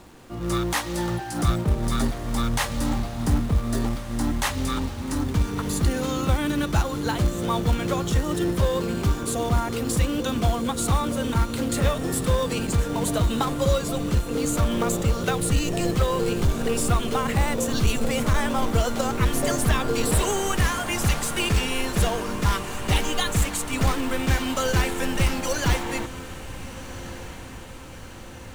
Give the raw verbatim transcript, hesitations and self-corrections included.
I'm still learning about life. My woman brought children for me, so I can sing them all my songs and I can tell them stories. Most of my boys are with me, some are still out seeking glory, and some I had to leave behind. My brother, I'm still sorry. Soon I'll be sixty years old. My daddy got sixty-one. Remember life and then your life.